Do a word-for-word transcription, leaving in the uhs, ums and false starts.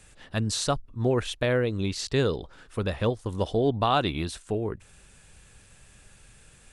and sup more sparingly still, for the health of the whole body is forged.